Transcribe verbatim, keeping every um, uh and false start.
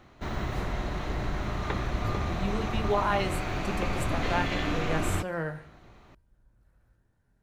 You would be wise to take a step back and go, yes, sir.